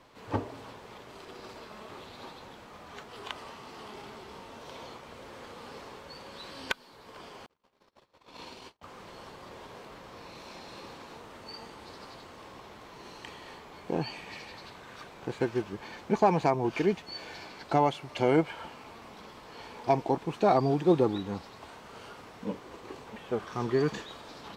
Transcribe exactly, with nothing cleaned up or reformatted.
ახლა ამას ამოვჭრით, გავასუფთავებ ამ კორპუსს და ამოვუდგავ დაბლიდან. ამგერად